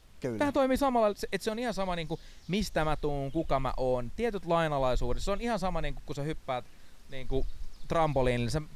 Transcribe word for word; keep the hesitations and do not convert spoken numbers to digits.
Kyllä. Tämä toimii samalla, että se on ihan sama, niin kuin, mistä mä tuun, kuka mä oon, tietyt lainalaisuudet. Se on ihan sama, niin kuin, kun sä hyppäät niin kuin trampoliinille. Sä